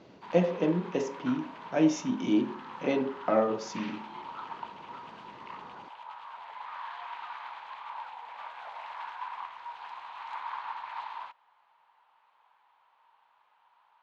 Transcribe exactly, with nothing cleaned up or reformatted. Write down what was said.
F M S P, I C A, and R C.